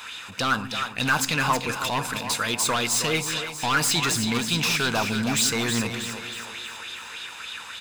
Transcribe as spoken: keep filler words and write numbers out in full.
Done. And that's going to help with confidence, right? So I'd say, honestly, just making sure that when you say you're going to